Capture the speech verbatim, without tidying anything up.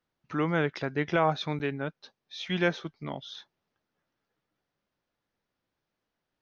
Le diplôme avec la déclaration des notes suit la soutenance.